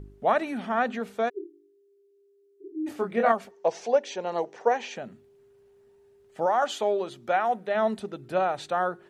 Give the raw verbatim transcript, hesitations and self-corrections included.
Why do you hide your face? Forget our affliction and oppression. For our soul is bowed down to the dust. Our